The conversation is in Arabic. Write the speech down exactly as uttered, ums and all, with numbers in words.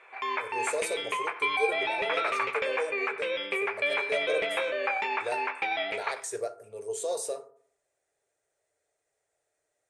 الرصاصة المفروض تتضرب الأول عشان تبقى موجودة في المكان اللي هي انضربت فيه. لا، العكس بقى، إن الرصاصة